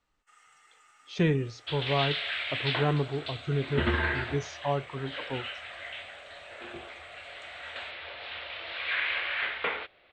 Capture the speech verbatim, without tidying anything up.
Shares provide a programmable alternative to this hard-coded approach.